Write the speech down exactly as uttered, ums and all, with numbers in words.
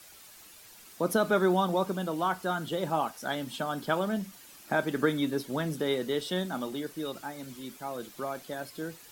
What's up, everyone? Welcome into Locked On Jayhawks. I am Sean Kellerman. Happy to bring you this Wednesday edition. I'm a Learfield I M G college broadcaster